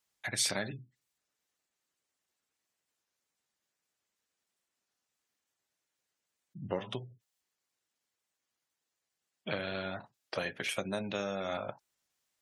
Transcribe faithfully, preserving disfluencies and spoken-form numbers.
هل السنة دي؟ برضو. آه طيب الفنان ده